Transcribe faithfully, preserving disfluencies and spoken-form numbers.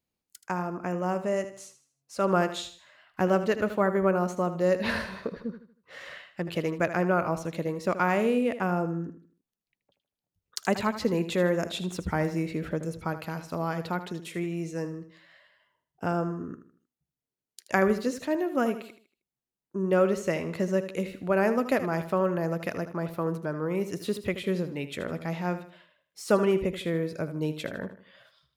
Um, I love it so much. I loved it before everyone else loved it. I'm kidding, but I'm not also kidding. So I, um I talk to nature, that shouldn't surprise you if you've heard this podcast a lot. I talk to the trees and, um, I was just kind of, like, noticing 'cause, like, if when I look at my phone and I look at, like, my phone's memories, it's just pictures of nature. Like, I have so many pictures of nature.